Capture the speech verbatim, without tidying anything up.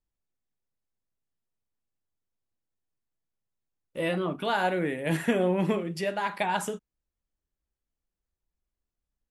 É, não, claro, é. O dia da caça.